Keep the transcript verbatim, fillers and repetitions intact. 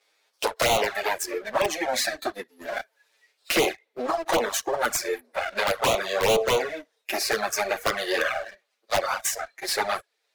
totale delle aziende, ma oggi io mi sento di dire che non conosco un'azienda nella quale io operi che sia un'azienda familiare, la razza, che sia una